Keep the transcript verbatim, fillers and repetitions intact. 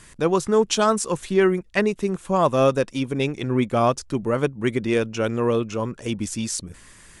There was no chance of hearing anything further that evening in regard to Brevet Brigadier General John A B C Smith.